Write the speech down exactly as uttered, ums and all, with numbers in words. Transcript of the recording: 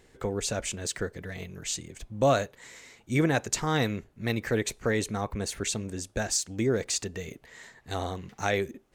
reception as Crooked Rain received. But even at the time, many critics praised Malkmus for some of his best lyrics to date. Um, I